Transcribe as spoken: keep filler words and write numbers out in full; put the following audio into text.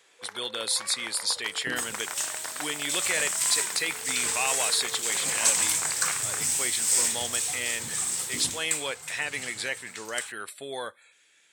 as Bill does since he is the state chairman. But when you look at it, t- take the V A W A situation out of the uh, equation for a moment and explain what having an executive director for